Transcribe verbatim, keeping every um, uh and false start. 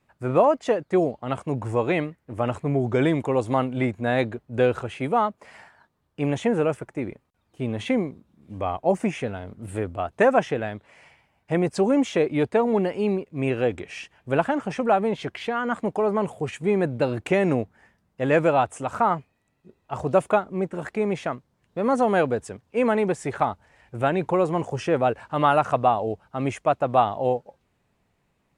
ובעוד שתראו, אנחנו גברים ואנחנו מורגלים כל הזמן להתנהג דרך חשיבה, עם נשים זה לא אפקטיבי. כי נשים באופי שלהם ובטבע שלהם, הם יצורים שיותר מונעים מרגש. ולכן חשוב להבין שכשאנחנו כל הזמן חושבים את דרכנו אל עבר ההצלחה, אנחנו דווקא מתרחקים משם. ומה זה אומר בעצם? אם אני בשיחה ואני כל הזמן חושב על המהלך הבא או המשפט הבא או